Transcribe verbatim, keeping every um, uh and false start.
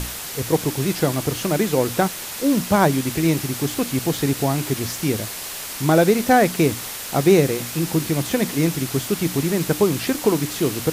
è proprio così, cioè una persona risolta, un paio di clienti di questo tipo se li può anche gestire. Ma la verità è che avere in continuazione clienti di questo tipo diventa poi un circolo vizioso,